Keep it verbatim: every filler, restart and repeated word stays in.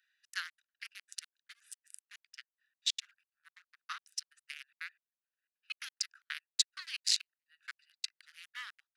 Up against an unsuspected, shocking moral obstinacy in her, he had declined to believe she had been invited to play ball.